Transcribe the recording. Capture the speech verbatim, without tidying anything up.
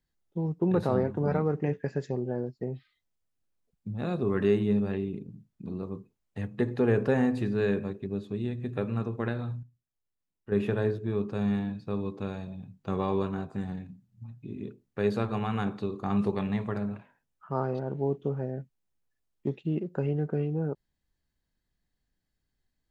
तो तुम ऐसा बताओ यार, तुम्हारा कोई। वर्क लाइफ कैसा चल रहा है वैसे? मेरा तो बढ़िया ही है भाई। मतलब हेक्टिक तो रहता है चीज़ें, बाकी बस वही है कि करना तो पड़ेगा। प्रेशराइज भी होता है, सब होता है, दबाव बनाते हैं। बाकी पैसा कमाना है तो काम तो करना ही पड़ेगा। हाँ यार वो तो है, क्योंकि कहीं ना कहीं ना